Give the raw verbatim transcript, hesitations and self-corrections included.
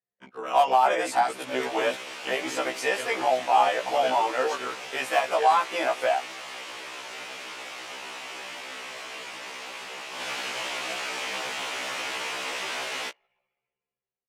A lot of this has to do with maybe some existing home buyer, homeowners, is that the lock-in effect.